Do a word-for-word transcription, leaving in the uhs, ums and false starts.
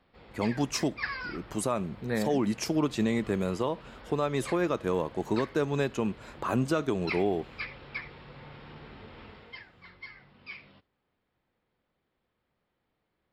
경부 축, 부산, 네. 서울 이 축으로 진행이 되면서 호남이 소외가 되어왔고 그것 때문에 좀 반작용으로